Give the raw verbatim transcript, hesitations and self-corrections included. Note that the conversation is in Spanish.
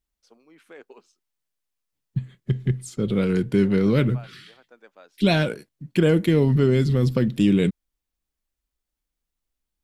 son muy feos. Son realmente Es feos. bastante Bueno, fácil, es bastante fácil. claro, creo que un bebé es más factible.